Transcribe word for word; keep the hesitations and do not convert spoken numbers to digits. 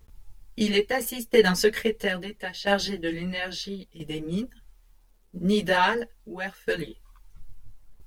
Il est assisté d'un secrétaire d'État chargé de l'énergie et des mines, Nidhal Ouerfelli.